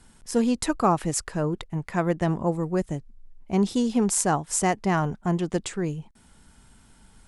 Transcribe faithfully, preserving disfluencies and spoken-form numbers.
So he took off his coat and covered them over with it, and he himself sat down under the tree.